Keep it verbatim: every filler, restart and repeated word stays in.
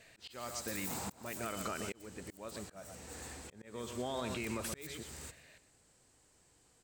shots that he might not have gotten hit with if he wasn't cut. And there goes Wall and gave him a face.